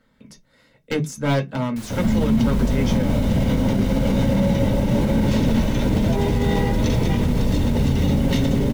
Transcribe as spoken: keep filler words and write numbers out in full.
It's that um, scriptural interpretation.